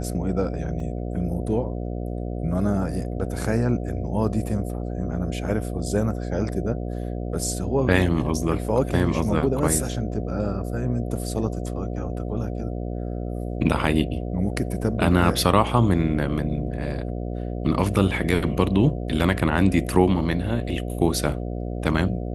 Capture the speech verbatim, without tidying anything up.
اسمه ايه ده يعني الموضوع، انه انا ي- بتخيل انه اه دي تنفع، فاهم؟ انا مش عارف ازاي انا تخيلت ده، بس هو فاهم يعني قصدك، الفواكه فاهم مش قصدك موجودة بس كويس. عشان تبقى فاهم انت في سلطة فواكه او تاكلها كده، ده حقيقي. وممكن تتبل انا بيها يعني. بصراحة من من آه، من افضل الحاجات برضو اللي انا كان عندي تروما منها الكوسة. تمام.